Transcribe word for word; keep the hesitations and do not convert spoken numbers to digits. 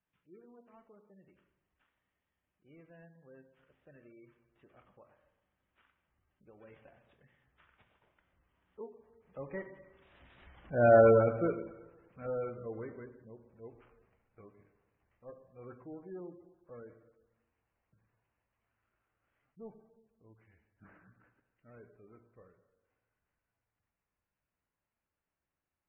Even with aqua affinity. Even with affinity to aqua. Go way faster. Oh, okay. Uh, that's it. Uh, oh, wait, wait. Nope, nope. Okay. Oh, another cool view. All right. No. Okay. All right, so this part.